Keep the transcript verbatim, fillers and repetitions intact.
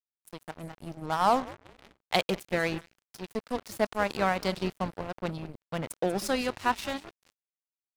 something that you love, it's very difficult to separate your identity from work when you when it's also your passion.